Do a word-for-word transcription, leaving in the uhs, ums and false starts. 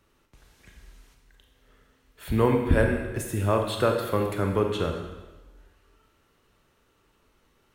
Phnom Penh ist die Hauptstadt von Kambodscha.